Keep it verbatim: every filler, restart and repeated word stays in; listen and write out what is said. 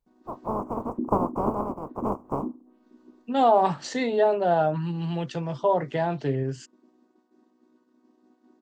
No, sí, anda mucho mejor que antes.